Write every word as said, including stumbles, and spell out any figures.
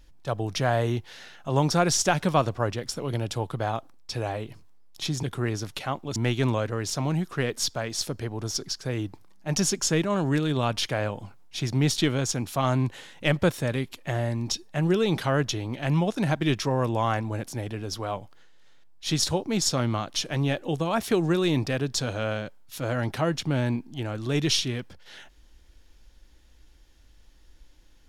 Double J, alongside a stack of other projects that we're going to talk about today. She's in the careers of countless. Megan Loader is someone who creates space for people to succeed, and to succeed on a really large scale. She's mischievous and fun, empathetic and, and really encouraging, and more than happy to draw a line when it's needed as well. She's taught me so much, and yet although I feel really indebted to her for her encouragement, you know, leadership,